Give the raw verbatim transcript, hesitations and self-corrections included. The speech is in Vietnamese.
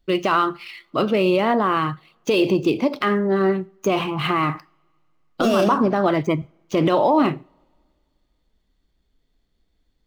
lựa chọn. Bởi vì á, là chị thì chị thích ăn à, chè hạt, ở ngoài Bắc người Ừ. ta gọi là chè chè đỗ à.